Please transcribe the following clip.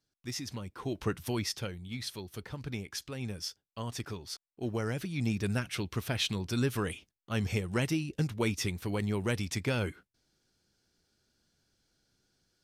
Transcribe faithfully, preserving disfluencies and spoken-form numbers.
This is my corporate voice tone, useful for company explainers, articles, or wherever you need a natural professional delivery. I'm here ready and waiting for when you're ready to go.